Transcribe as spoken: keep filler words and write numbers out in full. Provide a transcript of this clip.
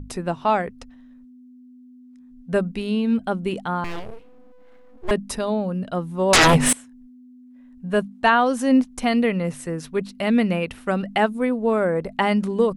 to the heart. The beam of the eye, the tone of voice, the thousand tendernesses which emanate from every word and look